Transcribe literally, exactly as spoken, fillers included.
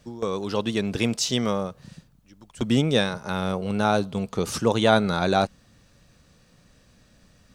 Euh, aujourd'hui, il y a une Dream Team euh, du Booktubing. Euh, on a donc Florian à la